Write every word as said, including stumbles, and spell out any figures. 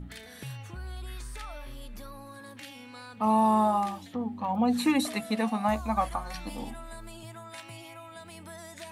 ああ、そうか。あんまり注意して聞いたことないなかったんですけど。